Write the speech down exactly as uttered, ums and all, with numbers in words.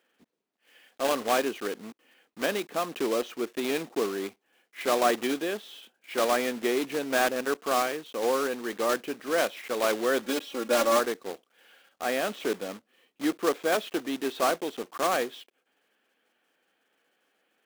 Ellen White has written, "Many come to us with the inquiry, shall I do this? Shall I engage in that enterprise? Or in regard to dress, shall I wear this or that article?" I answer them, you profess to be disciples of Christ,